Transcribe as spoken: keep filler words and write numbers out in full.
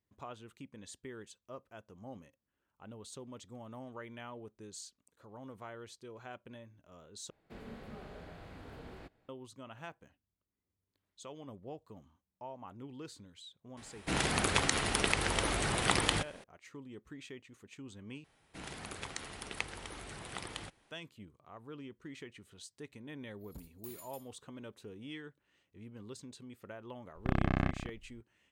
positive, keeping the spirits up at the moment. I know it's so much going on right now with this coronavirus still happening. Uh, so what's going to happen. So I want to welcome all my new listeners. I want to say I truly appreciate you for choosing me. Thank you. I really appreciate you for sticking in there with me. We're almost coming up to a year. If you've been listening to me for that long, I really appreciate you.